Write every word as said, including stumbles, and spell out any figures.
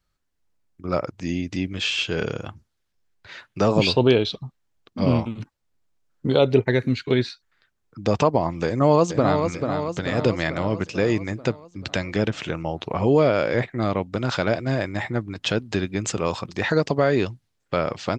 لا، دي دي مش، ده مش غلط. طبيعي، صح؟ اه. امم بيؤدي لحاجات مش كويسة. ده طبعا لان هو غصب عن عن بني ادم، يعني هو بتلاقي ان انت بتنجرف للموضوع. هو احنا ربنا خلقنا ان احنا بنتشد للجنس الاخر، دي حاجه طبيعيه. ف...